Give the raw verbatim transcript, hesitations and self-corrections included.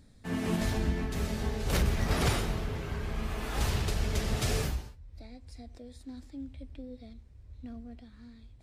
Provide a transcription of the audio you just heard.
Dad said there's nothing to do then, nowhere to hide.